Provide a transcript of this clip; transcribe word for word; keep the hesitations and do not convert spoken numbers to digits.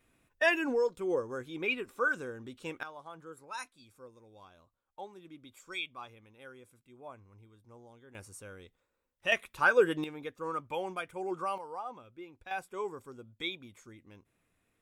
And in World Tour, where he made it further and became Alejandro's lackey for a little while, only to be betrayed by him in Area fifty-one when he was no longer necessary. Heck, Tyler didn't even get thrown a bone by Total Drama Rama, being passed over for the baby treatment.